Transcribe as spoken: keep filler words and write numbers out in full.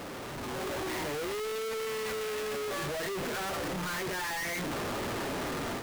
Hey, what is up, my guys?